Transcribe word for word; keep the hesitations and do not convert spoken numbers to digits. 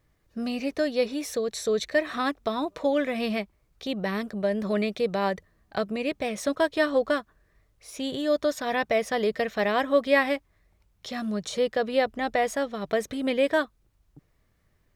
मेरे तो यही सोच सोचकर हाथ पाँव फूल रहे हैं कि बैंक बंद होने के बाद अब मेरे पैसों का क्या होगा। सीईओ तो सारा पैसा लेकर फरार हो गया है। क्या मुझे कभी अपना पैसा वापस भी मिलेगा?